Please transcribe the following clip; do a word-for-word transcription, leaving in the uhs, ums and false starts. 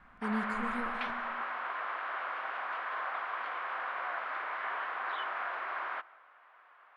Then he caught her up.